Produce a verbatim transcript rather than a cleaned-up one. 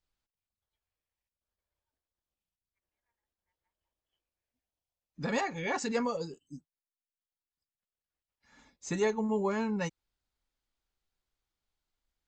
La media cagada sería, mo- sería como, weón,